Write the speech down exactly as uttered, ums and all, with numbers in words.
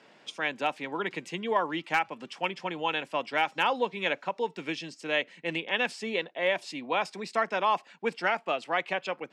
It's Fran Duffy, and we're going to continue our recap of the twenty twenty-one N F L Draft, now looking at a couple of divisions today in the N F C and A F C West. And we start that off with Draft Buzz, where I catch up with